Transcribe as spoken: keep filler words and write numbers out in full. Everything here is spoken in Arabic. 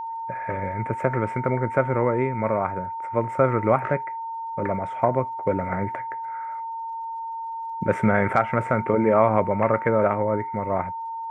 آه، انت تسافر، بس انت ممكن تسافر هو ايه مرة واحدة، تفضل تسافر لوحدك ولا مع صحابك ولا مع عيلتك؟ بس ما ينفعش مثلا تقول لي اه هبقى مرة كده، ولا هو ليك مرة واحدة.